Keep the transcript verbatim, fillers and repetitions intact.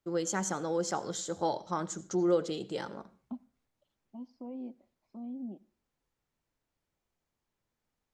我一下想到我小的时候好像吃猪肉这一点了。哎，所以所以你